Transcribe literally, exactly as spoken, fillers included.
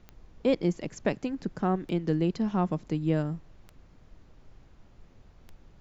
It is expecting to come in the later half of the year.